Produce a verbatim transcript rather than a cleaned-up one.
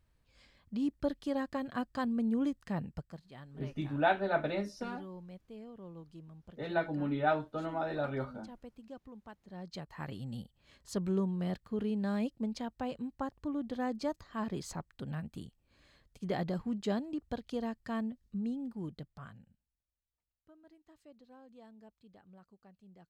diperkirakan akan menyulitkan pekerjaan mereka. El titular de la prensa es la comunidad autónoma de La Rioja. Mencapai tiga puluh empat derajat hari ini, sebelum merkuri naik mencapai empat puluh derajat hari Sabtu nanti. Tidak ada hujan diperkirakan minggu depan. Pemerintah federal dianggap tidak melakukan tindak